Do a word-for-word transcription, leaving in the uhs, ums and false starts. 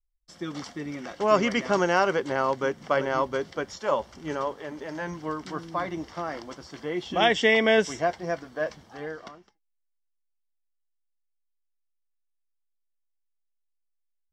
Still be spinning in that. Well, he'd right be now. coming out of it now, but by but now, but but still, you know, and and then we're we're fighting time with the sedation. Bye, Seamus. We have to have the vet there on.